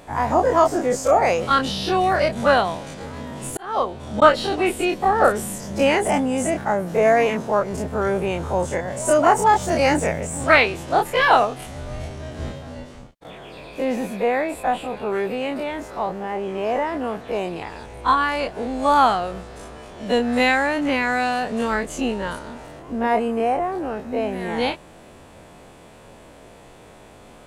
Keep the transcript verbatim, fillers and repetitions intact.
I hope it helps with your story. I'm sure it will. So, what should we see first? Dance and music are very important to Peruvian culture, so let's watch the dancers. Great, let's go! There's this very special Peruvian dance called Marinera Norteña. I love the Marinera Norteña. Marinera Norteña.